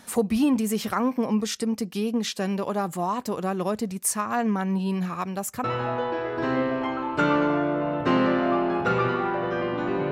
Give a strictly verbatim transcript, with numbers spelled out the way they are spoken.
Phobien, die sich ranken um bestimmte Gegenstände oder Worte oder Leute, die Zahlenmanien haben. Das kann